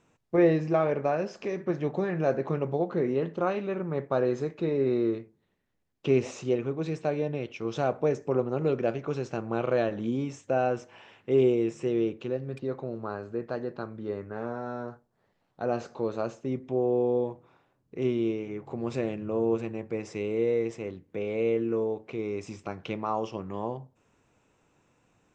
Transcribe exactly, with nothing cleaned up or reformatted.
Pues la verdad es que pues yo con, el, la- con lo poco que vi del tráiler me parece que, que sí, el juego sí está bien hecho. O sea, pues por lo menos los gráficos están más realistas. Eh, se ve que le han metido como más detalle también a, a las cosas tipo eh, cómo se ven los N P Cs, el pelo, que si están quemados o no.